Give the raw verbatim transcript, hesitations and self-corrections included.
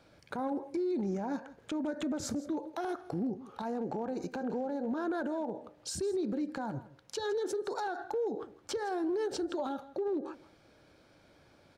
Kau ini ya, coba-coba sentuh aku. Ayam goreng, ikan goreng mana dong? Sini berikan. Jangan sentuh aku. Jangan sentuh aku.